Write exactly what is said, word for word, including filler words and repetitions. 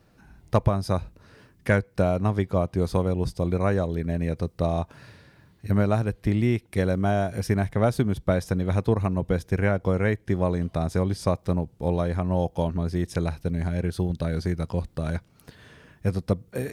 tapansa käyttää navigaatiosovellusta oli rajallinen ja, tota, ja me lähdettiin liikkeelle. Mä siinä ehkä väsymyspäissäni vähän turhan nopeasti reagoin reittivalintaan. Se olisi saattanut olla ihan ok, mä olisin itse lähtenyt ihan eri suuntaan jo siitä kohtaa. Ja, ja tota,